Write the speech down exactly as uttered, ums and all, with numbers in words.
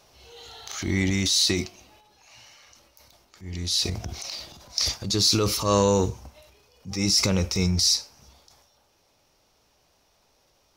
Pretty sick. Pretty sick. I just love how these kind of things